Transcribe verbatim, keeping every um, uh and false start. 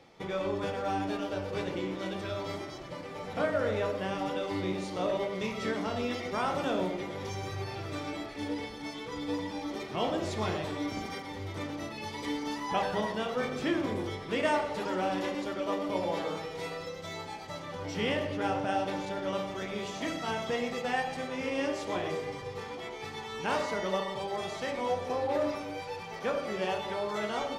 Go and arrive in a left with a heel and a toe. Hurry up now and don't be slow. Meet your honey in Provino. Home and swing. Couple number two. Lead out to the right and circle up four. Chin drop out and circle up three. Shoot my baby back to me and swing. Now circle up four, sing old four. Go through that door and out.